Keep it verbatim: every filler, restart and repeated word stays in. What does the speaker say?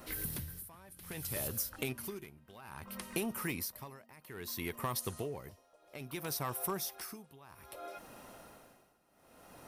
Five printheads, including black, increase color accuracy across the board and give us our first true black.